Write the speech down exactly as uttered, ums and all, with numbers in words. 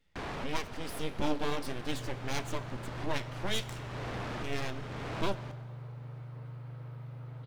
A F P C Bulldogs in a district matchup with Detroit Creek, and both